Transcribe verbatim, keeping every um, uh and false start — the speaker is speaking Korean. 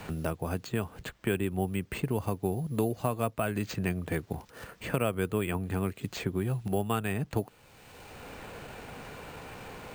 한다고 하지요. 특별히 몸이 피로하고 노화가 빨리 진행되고 혈압에도 영향을 끼치고요. 몸 안에 독